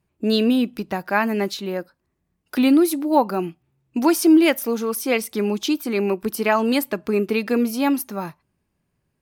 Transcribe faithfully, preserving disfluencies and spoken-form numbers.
не имею пятака на ночлег. Клянусь богом, восемь лет служил сельским учителем и потерял место по интригам земства.